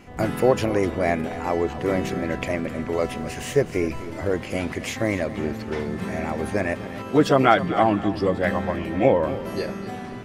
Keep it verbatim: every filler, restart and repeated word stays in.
Unfortunately, when I was doing some entertainment in Biloxi, Mississippi, Hurricane Katrina blew through, and I was in it. Which I'm not, I don't do drugs, alcohol anymore. Yeah.